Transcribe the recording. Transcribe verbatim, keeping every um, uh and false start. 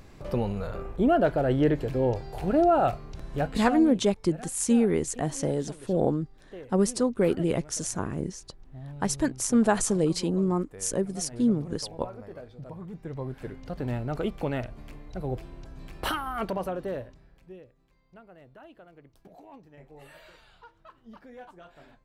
今だから言えるけど、これは役者。Having rejected the serious essay as a form, I was still greatly exercised. I spent some vacillating months over the scheme of this book. だってね、なんか一個ね、なんかこうパーン飛ばされて、で、なんかね、台かなんかにボコーンってね、こう行くやつがあったの。